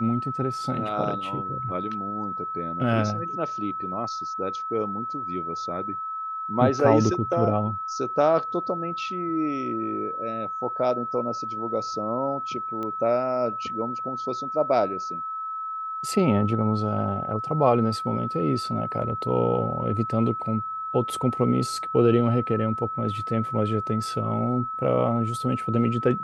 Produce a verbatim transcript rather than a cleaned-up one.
muito interessante ah, para não, ti, cara. Vale muito a pena. É. Principalmente na Flip. Nossa, a cidade fica muito viva, sabe? Mas aí você tá, você tá totalmente é, focado então nessa divulgação, tipo, tá, digamos, como se fosse um trabalho, assim. Sim, é, digamos, é, é o trabalho nesse momento, é isso, né, cara? Eu tô evitando com outros compromissos que poderiam requerer um pouco mais de tempo, mais de atenção, para justamente poder me